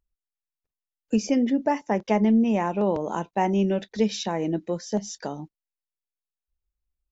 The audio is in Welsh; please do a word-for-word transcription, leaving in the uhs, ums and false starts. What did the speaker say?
Oes unrhyw bethau gennym ni ar ôl ar ben un o'r grisiau yn y bws ysgol?